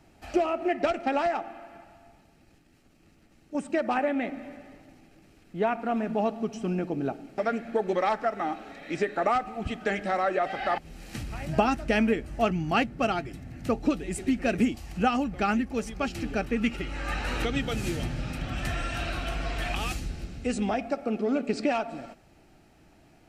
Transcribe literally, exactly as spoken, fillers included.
जो आपने डर फैलाया उसके बारे में यात्रा में बहुत कुछ सुनने को मिला। सदन को गुमराह करना इसे कदापि उचित नहीं ठहराया जा सकता। बात कैमरे और माइक पर आ गई तो खुद स्पीकर भी राहुल गांधी को स्पष्ट करते दिखे। कभी बंद नहीं हुआ। इस माइक का कंट्रोलर किसके हाथ में?